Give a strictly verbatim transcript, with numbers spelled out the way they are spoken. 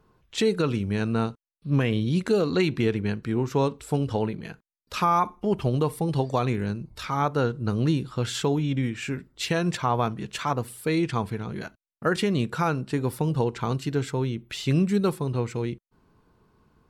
这个里面呢，每一个类别里面，比如说风投里面，它不同的风投管理人，他的能力和收益率是千差万别，差得非常非常远。而且你看这个风投长期的收益，平均的风投收益